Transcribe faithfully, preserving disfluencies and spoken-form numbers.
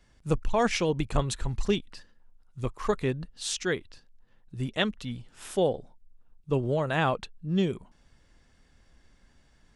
The partial becomes complete, the crooked straight, the empty full, the worn out new.